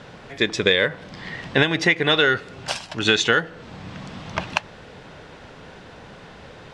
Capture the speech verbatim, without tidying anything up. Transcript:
it to there. And then we take another resistor